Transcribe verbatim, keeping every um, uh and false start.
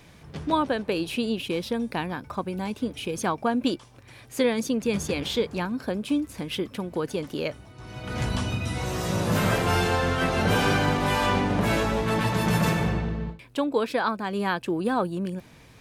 墨尔本北区一学生感染 COVID 十九， 学校关闭。私人信件显示，杨恒军曾是中国间谍。中国是澳大利亚主要移民。